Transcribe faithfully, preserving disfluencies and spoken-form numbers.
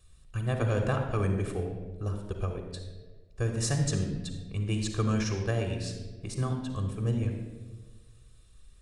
I never heard that poem before, laughed the poet, though the sentiment in these commercial days is not unfamiliar.